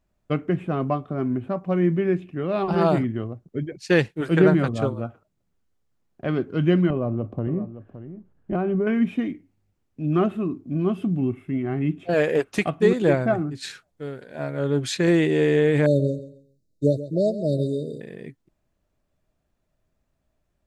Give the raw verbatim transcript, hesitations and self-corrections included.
dört beş tane bankadan mesela parayı birleştiriyorlar, Amerika'ya Ha, gidiyorlar. Öde, şey ülkeden ödemiyorlar kaçıyorlar. da. Evet, ödemiyorlar da parayı. Yani böyle bir şey nasıl nasıl bulursun yani, hiç E, etik aklına değil geçer yani mi? hiç. E, yani öyle bir şey e, yani yapmam yani